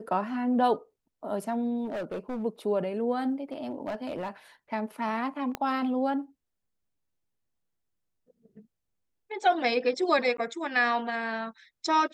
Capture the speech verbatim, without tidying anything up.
có hang động ở trong ở cái khu vực chùa đấy luôn. Thế thì em cũng có thể là khám phá, tham quan luôn. Thế trong mấy cái chùa đấy có chùa nào mà cho